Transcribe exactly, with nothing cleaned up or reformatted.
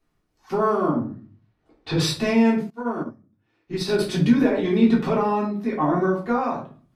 firm, to stand firm. He says to do that, you need to put on the armor of God.